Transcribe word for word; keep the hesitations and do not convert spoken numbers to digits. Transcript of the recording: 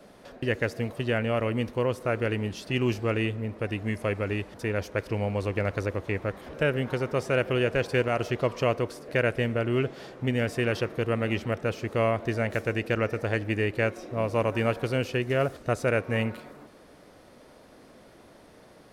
Igyekeztünk figyelni arra, hogy mind korosztálybeli, mind stílusbeli, mind pedig műfajbeli széles spektrumon mozogjanak ezek a képek. Tervünk között az szerepel, hogy a testvérvárosi kapcsolatok keretén belül minél szélesebb körben megismertessük a tizenkettedik kerületet, a hegyvidéket az aradi nagyközönséggel, tehát szeretnénk